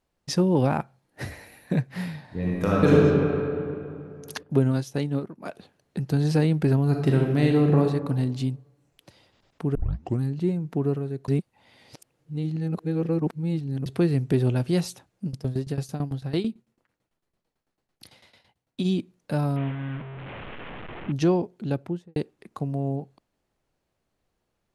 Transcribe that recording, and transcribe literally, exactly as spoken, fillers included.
Eso va. Y entonces, Bueno, hasta ahí normal. Entonces ahí empezamos a tirar mero roce con el jean. Puro con el jean, puro roce con el jean. Después empezó la fiesta. Entonces ya estábamos ahí. Y am, yo la puse como